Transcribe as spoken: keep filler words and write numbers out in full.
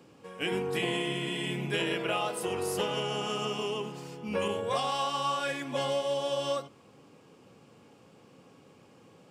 Întinde brațul său, nu ai mod.